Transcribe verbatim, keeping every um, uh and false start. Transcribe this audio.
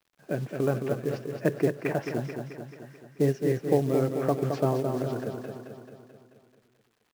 and philanthropist Edgar Cayce is a former Provençal resident.